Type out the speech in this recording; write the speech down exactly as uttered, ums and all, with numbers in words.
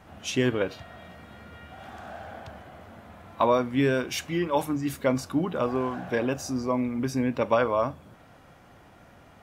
Schälbrett. Aber wir spielen offensiv ganz gut, also wer letzte Saison ein bisschen mit dabei war,